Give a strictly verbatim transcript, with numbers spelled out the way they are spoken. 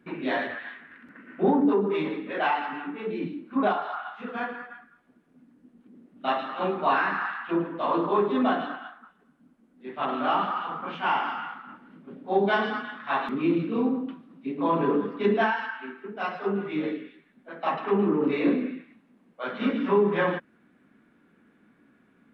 thực hiện muốn tu trì để đạt những cái gì cứu độ trước hết là thông qua chịu tội của chính mình, thì phần đó không có sao. Cố gắng học nghiên cứu những con đường chính đáng thì chúng ta tu thiền, tập trung luồng điển và tiếp thu theo